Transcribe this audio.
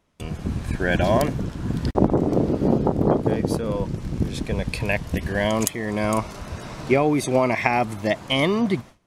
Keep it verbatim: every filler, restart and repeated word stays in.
Thread on. Okay, so I'm just gonna connect the ground here now. You always want to have the end